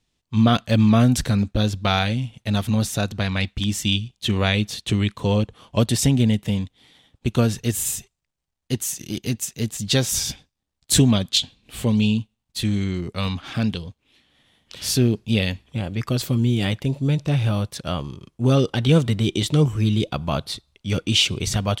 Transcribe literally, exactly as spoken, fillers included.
Ma- a month can pass by and I've not sat by my P C to write, to record, or to sing anything, because it's it's it's it's just too much for me to um, handle. So yeah, yeah. Because for me, I think mental health. Um, well, at the end of the day, it's not really about your issue. It's about